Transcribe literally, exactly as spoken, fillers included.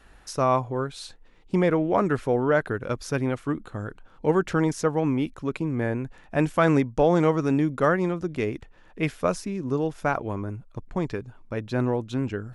Sawhorse. He made a wonderful record, upsetting a fruit cart, overturning several meek-looking men, and finally bowling over the new guardian of the gate, a fussy little fat woman appointed by General Ginger.